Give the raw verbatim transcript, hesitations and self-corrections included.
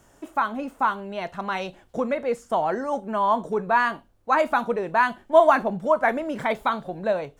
ฟังให้ฟังเนี่ยทำไมคุณไม่ไปสอนลูกน้องคุณบ้างว่าให้ฟังคนอื่นบ้างเมื่อวานผมพูดไปไม่มีใครฟังผมเลย